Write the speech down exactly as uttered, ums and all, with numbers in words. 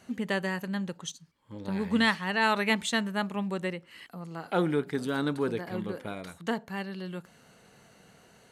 پێداداهاتە نەم دەکوشتن گوناحە را ڕێگان پیشان دەدام بڕۆم بۆ دەرێ ئەو لۆکە جوانە بۆ دەکەم بە پارە خدا پارە لە لۆک